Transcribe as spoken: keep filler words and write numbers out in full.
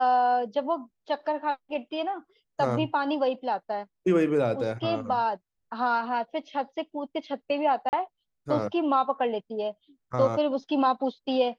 आ, जब वो चक्कर खा के गिरती है ना, तब भी हाँ, पानी वही पिलाता है। भी वही पे आता है, उसके हाँ। बाद हाँ हाँ, फिर छत से कूद के छत पे भी आता है, तो हाँ उसकी माँ पकड़ लेती है। तो हाँ फिर उसकी माँ पूछती है